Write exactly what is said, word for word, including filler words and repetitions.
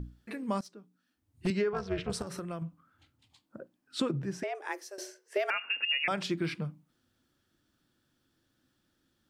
master. He gave us Vishnu Sahasranam. So the same access, same Bhagwan Shri Krishna.